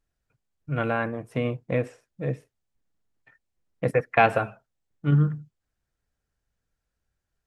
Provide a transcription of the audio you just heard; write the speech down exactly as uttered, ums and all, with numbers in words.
No la dan, sí, es, es, es escasa. Ujú.